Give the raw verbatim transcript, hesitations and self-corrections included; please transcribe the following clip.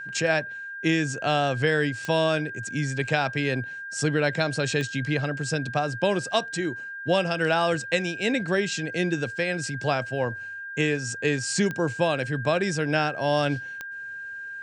chat is uh, very fun. It's easy to copy, and sleeper dot com slash S G P one hundred percent deposit bonus up to one hundred dollars. And the integration into the fantasy platform is is super fun. If your buddies are not on